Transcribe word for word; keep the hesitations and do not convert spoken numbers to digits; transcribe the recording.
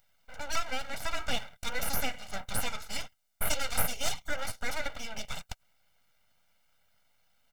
Igualment, no s'entén que no se sàpiga el que s'ha de fer, sinó decidir com es posa la prioritat.